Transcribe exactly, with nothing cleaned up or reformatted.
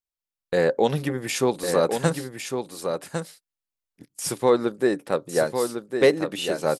Eee, onun gibi bir şey oldu Eee, zaten. onun gibi bir şey oldu zaten. Spoiler değil tabii yani. Spoiler değil belli bir tabii şey yani. zaten.